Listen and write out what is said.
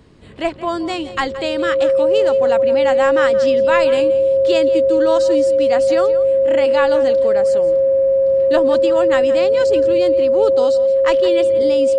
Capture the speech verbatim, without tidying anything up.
Responden al tema escogido por la primera dama Jill Biden, quien tituló su inspiración Regalos del Corazón. Los motivos navideños incluyen tributos a quienes le inspiran